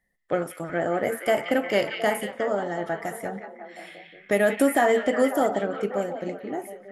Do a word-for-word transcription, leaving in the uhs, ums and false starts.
por los corredores, ca creo que casi toda la vacación. Pero, ¿tú sabes, te gusta otro tipo de películas?